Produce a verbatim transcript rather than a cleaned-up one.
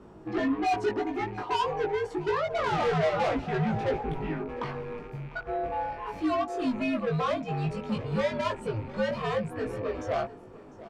You're never gonna get cold in this weather! Why can't you take them here? Fuel T V reminding you to keep your nuts in good hands this winter.